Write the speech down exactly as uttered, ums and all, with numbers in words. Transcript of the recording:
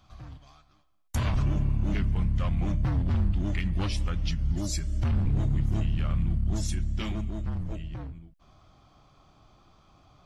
Levanta a mão pro alto, quem gosta de bucetão, enfia no bucetão, enfia no